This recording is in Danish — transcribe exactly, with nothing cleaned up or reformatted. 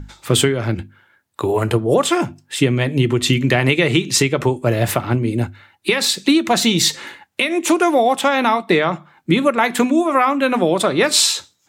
forsøger han. Go underwater, siger manden i butikken, da han ikke er helt sikker på, hvad det er, faren mener. Yes, lige præcis. Into the water and out there. We would like to move around in the water, yes.